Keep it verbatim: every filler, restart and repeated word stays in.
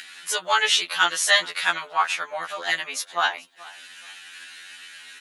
It's a wonder she condescended to come and watch her mortal enemies play.